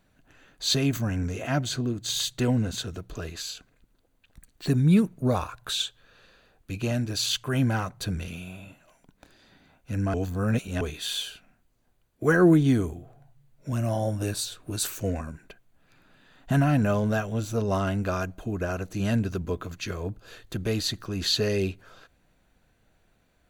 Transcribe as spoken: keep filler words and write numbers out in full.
savoring the absolute stillness of the place. The mute rocks began to scream out to me in my Auvergne voice, "Where were you when all this was formed?" And I know that was the line God pulled out at the end of the book of Job to basically say,